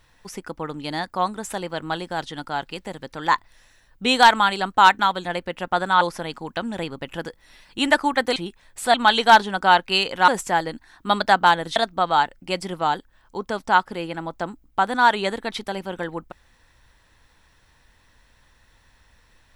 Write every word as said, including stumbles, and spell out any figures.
யோசிக்கப்படும் என காங்கிரஸ் தலைவர் மல்லிகார்ஜுன கார்கே தெரிவித்துள்ளார். பீகார் மாநிலம் பாட்னாவில் நடைபெற்ற பதினாறு ஆலோசனைக் கூட்டம் நிறைவு பெற்றது. இந்த கூட்டத்தில் மல்லிகார்ஜுன கார்கே, ஸ்டாலின், மமதா பானர்ஜி, சரத் பவார், கெஜ்ரிவால், உத்தவ் தாக்கரே என மொத்தம் பதினாறு எதிர்க்கட்சித் தலைவர்கள் உட்பட